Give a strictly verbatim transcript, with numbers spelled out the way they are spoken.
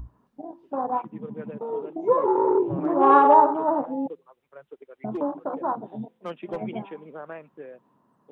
di proprietà del conferenza di Capigruppo, non ci convince minimamente